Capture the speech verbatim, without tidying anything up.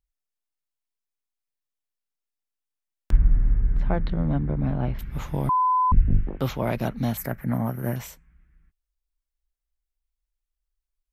It's hard to remember my life before, before I got messed up in all of this.